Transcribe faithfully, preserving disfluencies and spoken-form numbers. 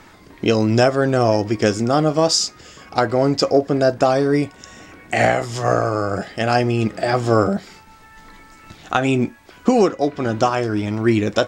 You'll never know, because none of us are going to open that diary ever. And I mean ever. I mean, who would open a diary and read it? That